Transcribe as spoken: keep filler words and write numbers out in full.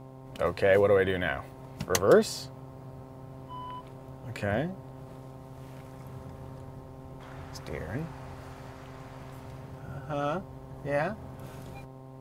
Okay, what do I do now? Reverse? Okay. Steering. Uh-huh. Yeah.